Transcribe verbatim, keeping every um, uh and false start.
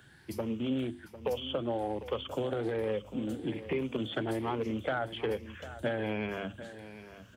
i bambini possano trascorrere il tempo insieme alle madri in carcere, eh,